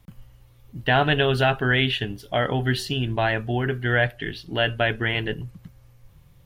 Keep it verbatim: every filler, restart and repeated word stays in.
Domino's operations are overseen by a board of directors led by Brandon.